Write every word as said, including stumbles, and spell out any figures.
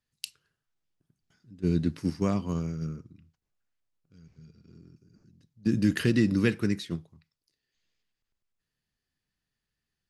de, de pouvoir euh, de, de créer des nouvelles connexions, quoi.